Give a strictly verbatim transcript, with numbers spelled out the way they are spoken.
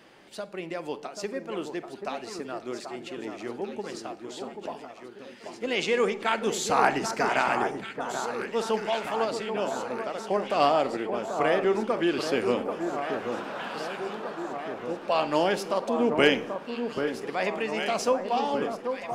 Precisa aprender a votar. Você vê pelos deputados e senadores que a gente elegeu. Vamos começar pelo São Paulo. Elegeram o Ricardo Salles, caralho. O São Paulo falou assim, não, o cara corta a árvore, mas prédio eu nunca vi ele serrando. Para nós está tudo bem. Ele vai representar São Paulo.